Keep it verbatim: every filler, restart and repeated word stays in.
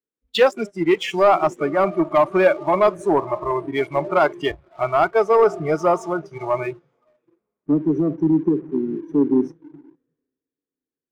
В частности, речь шла о стоянке у кафе «Ванадзор» на правобережном тракте. Она оказалась не заасфальтированной. Это же авторитет.